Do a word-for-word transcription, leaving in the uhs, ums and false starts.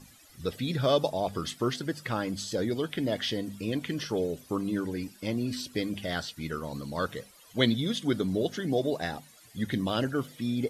The FeedHub offers first-of-its-kind cellular connection and control for nearly any spin cast feeder on the market. When used with the Moultrie mobile app, you can monitor feed